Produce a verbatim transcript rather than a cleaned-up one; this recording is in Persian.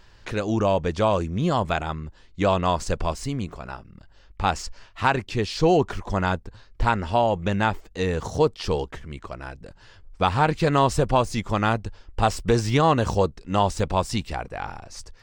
شکر او را به جای می آورم یا ناسپاسی می کنم. پس هر که شکر کند تنها به نفع خود شکر می کند و هر که ناسپاسی کند پس به زیان خود ناسپاسی کرده است.